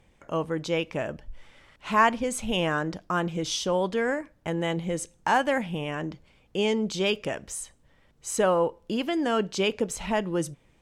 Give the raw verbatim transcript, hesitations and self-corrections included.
over Jacob, had his hand on his shoulder and then his other hand in Jacob's. So even though Jacob's head was